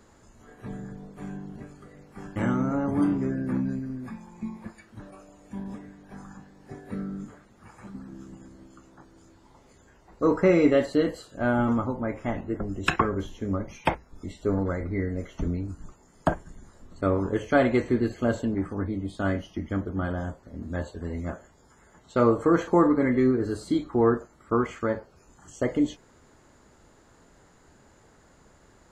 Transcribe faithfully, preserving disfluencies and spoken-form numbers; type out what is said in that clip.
Now I wonder, okay, that's it. Um, I hope my cat didn't disturb us too much. He's still right here next to me. So let's try to get through this lesson before he decides to jump in my lap and mess everything up. So the first chord we're going to do is a C chord, first fret, second.